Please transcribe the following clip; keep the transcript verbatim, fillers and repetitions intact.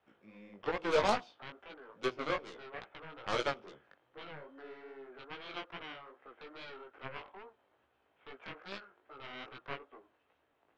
¿Cómo te llamas? Antonio. ¿Desde dónde? De Barcelona. Adelante. Bueno, mi llamada era para ofrecerme de trabajo. Soy chofer para reparto.